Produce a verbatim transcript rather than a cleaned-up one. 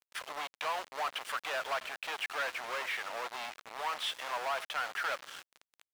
we don't want to forget, like your kid's graduation or the once-in-a-lifetime trip.